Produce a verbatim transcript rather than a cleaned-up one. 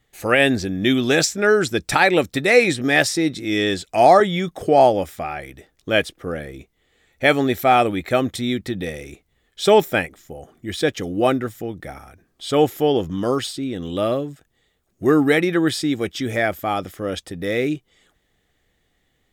Friends and new listeners, the title of today's message is, Are You Qualified? Let's pray. Heavenly Father, we come to you today so thankful. You're such a wonderful God, so full of mercy and love. We're ready to receive what you have, Father, for us today.